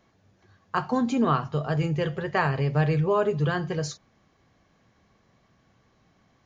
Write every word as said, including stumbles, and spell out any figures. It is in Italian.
Ha continuato ad interpretare vari ruoli durante la sua